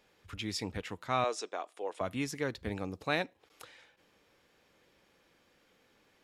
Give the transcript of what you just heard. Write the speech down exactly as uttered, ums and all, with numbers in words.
producing petrol cars about four or five years ago, depending on the plant.